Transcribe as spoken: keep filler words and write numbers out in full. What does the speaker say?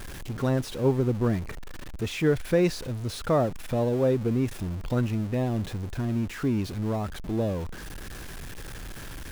He glanced over the brink. The sheer face of the scarp fell away beneath him, plunging down to the tiny trees and rocks below.